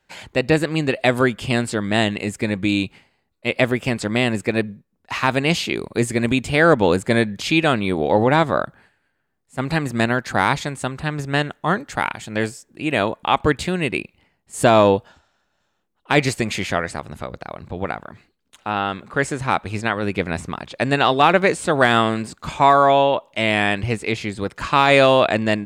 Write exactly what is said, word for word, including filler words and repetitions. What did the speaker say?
That doesn't mean that every cancer man is going to be, every cancer man is going to have an issue, is going to be terrible, is going to cheat on you or whatever. Sometimes men are trash and sometimes men aren't trash. And there's, you know, opportunity. So I just think she shot herself in the foot with that one, but whatever. Um, Chris is hot, but he's not really giving us much. And then a lot of it surrounds Carl and his issues with Kyle. And then